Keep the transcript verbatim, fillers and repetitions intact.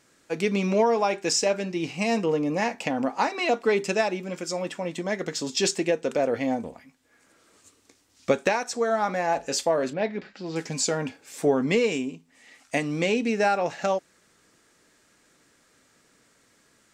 give me more like the seven D handling in that camera, I may upgrade to that even if it's only twenty-two megapixels just to get the better handling. But that's where I'm at as far as megapixels are concerned for me, and maybe that'll help